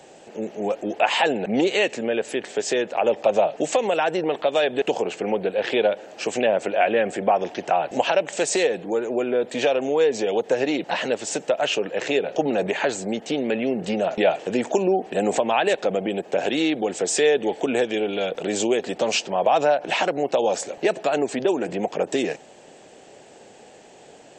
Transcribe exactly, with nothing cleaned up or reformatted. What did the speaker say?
واحلنا مئات الملفات الفساد على القضاء، وفما العديد من القضايا بدات تخرج في المده الاخيره، شفناها في الاعلام في بعض القطاعات، محاربه الفساد والتجاره الموازيه والتهريب. احنا في الستة اشهر الاخيره قمنا بحجز مئتين مليون دينار، هذه كله لانه فما علاقه ما بين التهريب والفساد وكل هذه الريزوات اللي تنشط مع بعضها، الحرب متواصله. يبقى انه في دوله ديمقراطيه